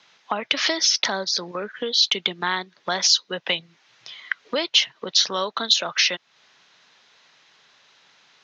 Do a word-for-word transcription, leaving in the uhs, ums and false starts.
Artifice tells the workers to demand less whipping, which would slow construction.